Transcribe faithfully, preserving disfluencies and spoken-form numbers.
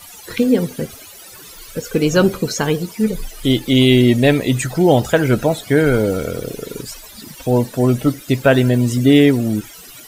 pris en fait. Parce que les hommes trouvent ça ridicule. Et, et même et du coup entre elles, je pense que euh, pour pour le peu que t'aies pas les mêmes idées ou